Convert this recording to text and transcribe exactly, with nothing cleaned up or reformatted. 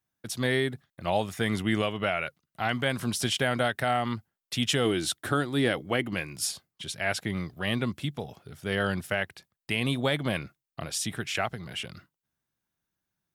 it's made and all the things we love about it. I'm Ben from Stitch Down dot com. Ticho is currently at Wegmans, just asking random people if they are in fact Danny Wegman on a secret shopping mission.